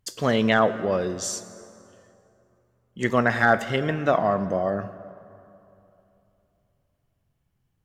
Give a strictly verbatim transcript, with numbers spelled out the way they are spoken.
playing out was you're going to have him in the armbar.